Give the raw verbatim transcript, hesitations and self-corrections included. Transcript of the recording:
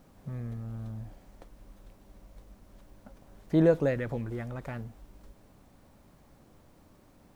พี่เลือกเลยเดี๋ยวผมเลี้ยงแล้วกัน